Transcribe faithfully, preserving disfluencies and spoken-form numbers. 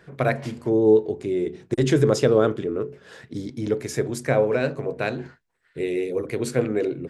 práctico o que de hecho es demasiado amplio, ¿no? Y, y lo que se busca ahora como tal, eh, o lo que buscan el-